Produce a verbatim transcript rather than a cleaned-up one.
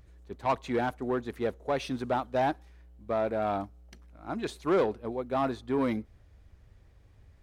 to talk to you afterwards if you have questions about that. But uh, I'm just thrilled at what God is doing